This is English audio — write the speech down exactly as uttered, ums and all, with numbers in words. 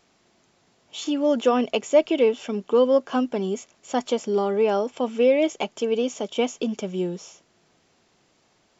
she will join executives from global companies such as L'Oreal for various activities such as interviews